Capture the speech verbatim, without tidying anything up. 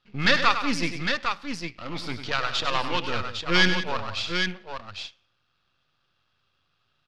Metafizic, metafizic. Nu sunt chiar așa la modă în oraș. În oraș.